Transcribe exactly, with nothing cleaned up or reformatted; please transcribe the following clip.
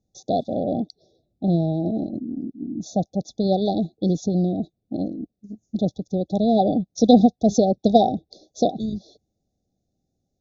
större eh, sätt att spela i sina eh, respektive karriärer. Så då hoppas jag att det var så. Mm.